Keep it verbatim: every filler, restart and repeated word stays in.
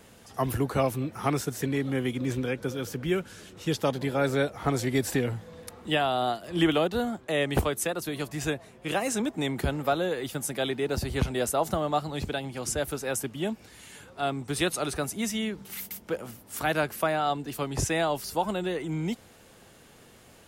Am Flughafen. Hannes sitzt hier neben mir. Wir genießen direkt das erste Bier. Hier startet die Reise. Hannes, wie geht's dir? Ja, liebe Leute, äh, mich freut sehr, dass wir euch auf diese Reise mitnehmen können, weil ich finde es eine geile Idee, dass wir hier schon die erste Aufnahme machen und ich bedanke mich auch sehr fürs erste Bier. Ähm, bis jetzt alles ganz easy. Freitag, Feierabend, ich freue mich sehr aufs Wochenende. In